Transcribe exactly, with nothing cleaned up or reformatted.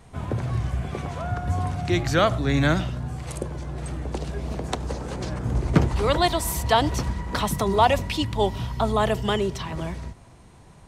Gig's up, Lena. Your little stunt cost a lot of people a lot of money, Tyler.